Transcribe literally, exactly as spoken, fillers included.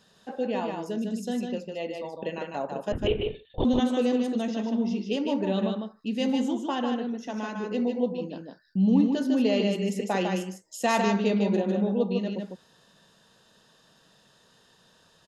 o exame de sangue que as mulheres vão ao pré-natal para fazer, quando nós colhemos o que nós chamamos de hemograma e vemos um parâmetro chamado hemoglobina. Muitas mulheres nesse país sabem o que é hemograma e hemoglobina,